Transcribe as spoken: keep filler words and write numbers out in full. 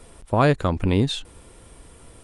fire companies,